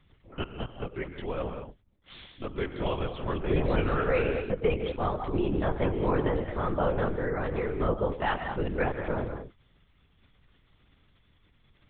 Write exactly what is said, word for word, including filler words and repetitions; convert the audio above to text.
The Big twelve. The Big twelve is for the... Please refer the Big twelve to mean nothing more than a combo number on your local fast food restaurant.